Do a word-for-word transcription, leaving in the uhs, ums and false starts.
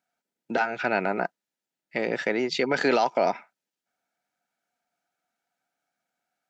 ดังขนาดนั้นอ่ะเออเคยได้ยินชื่อมันคือล็อกเหรอ